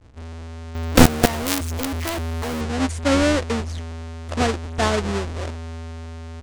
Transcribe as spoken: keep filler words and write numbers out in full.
The rally's impact on Windspire is quite valuable.